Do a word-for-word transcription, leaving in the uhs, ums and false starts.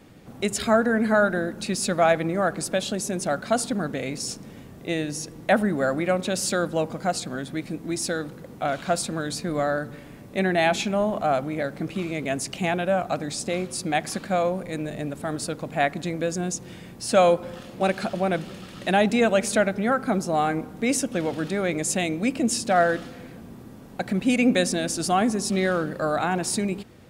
It's harder and harder to survive in New York, especially since our customer base is everywhere. We don't just serve local customers. We, can, we serve uh, customers who are international. Uh, we are competing against Canada, other states, Mexico in the, in the pharmaceutical packaging business. So when, a, when a, an idea like Startup New York comes along, basically what we're doing is saying we can start a competing business as long as it's near or, or on a SUNY